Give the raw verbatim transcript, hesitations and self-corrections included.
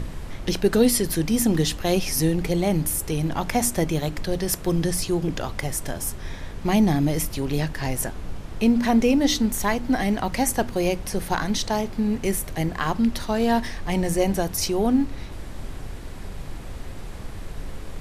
Ich begrüße zu diesem Gespräch Sönke Lenz, den Orchesterdirektor des Bundesjugendorchesters. Mein Name ist Julia Kaiser. In pandemischen Zeiten ein Orchesterprojekt zu veranstalten, ist ein Abenteuer, eine Sensation.